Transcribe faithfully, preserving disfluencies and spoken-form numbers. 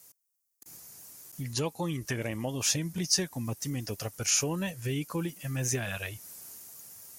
Il gioco integra in modo semplice il combattimento tra persone, veicoli e mezzi aerei.